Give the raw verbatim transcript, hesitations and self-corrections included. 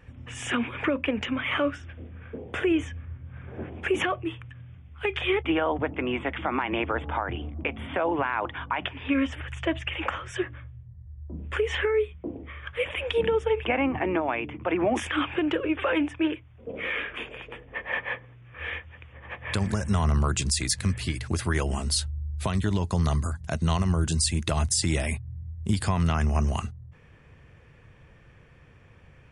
Someone broke into my house. Please, please help me. I can't deal with the music from my neighbor's party. It's so loud, I can hear his footsteps getting closer. Please hurry. I think he knows I'm getting annoyed, but he won't stop until he finds me. Don't let non-emergencies compete with real ones. Find your local number at non emergency dot c a. Ecom nine one one.